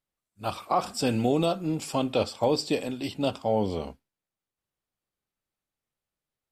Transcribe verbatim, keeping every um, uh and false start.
Nach achtzehn Monaten fand das Haustier endlich nach Hause.